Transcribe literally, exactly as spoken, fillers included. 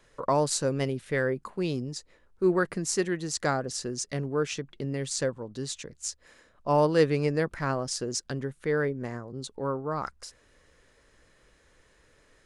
There were also many fairy queens who were considered as goddesses and worshipped in their several districts, all living in their palaces under fairy mounds or rocks.